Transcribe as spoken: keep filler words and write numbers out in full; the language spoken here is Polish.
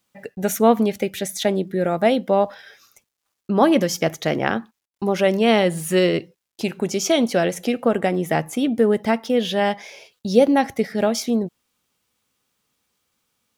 dosłownie w tej przestrzeni biurowej, bo moje doświadczenia, może nie z kilkudziesięciu, ale z kilku organizacji, były takie, że jednak tych roślin